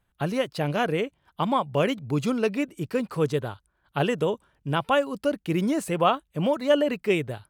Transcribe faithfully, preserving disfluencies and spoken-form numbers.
ᱟᱞᱮᱭᱟᱜ ᱪᱟᱸᱜᱟ ᱨᱮ ᱟᱢᱟᱜ ᱵᱟᱹᱲᱤᱡ ᱵᱩᱡᱩᱱ ᱞᱟᱹᱜᱤᱫ ᱤᱠᱟᱹᱧ ᱠᱷᱚᱡ ᱮᱫᱟ ᱾ ᱟᱞᱮ ᱫᱚ ᱱᱟᱯᱟᱭ ᱩᱛᱟᱹᱨ ᱠᱤᱨᱤᱧᱤᱭᱟᱹ ᱥᱮᱵᱟ ᱮᱢᱚᱜ ᱨᱮᱭᱟᱜ ᱞᱮ ᱨᱤᱠᱟᱹᱭᱮᱫᱟ ᱾